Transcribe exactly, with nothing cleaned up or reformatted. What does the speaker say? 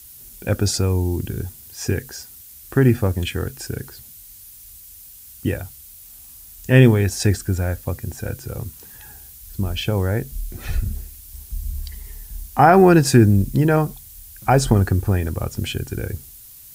episode six. Pretty fucking sure it's six. Yeah. Anyway, it's six because I fucking said so. It's my show, right? I wanted to, you know, I just want to complain about some shit today.